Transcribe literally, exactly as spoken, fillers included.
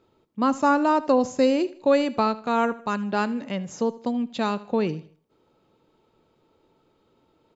Masala Thosai, Kuih Bakar Pandan and Sotong Char Kway.